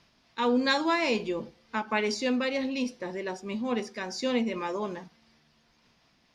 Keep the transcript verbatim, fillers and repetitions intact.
Aunado a ello, apareció en varias listas de las mejores canciones de Madonna.